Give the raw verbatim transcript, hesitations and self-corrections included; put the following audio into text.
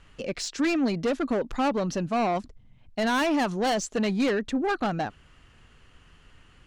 extremely difficult problems involved, and I have less than a year to work on them.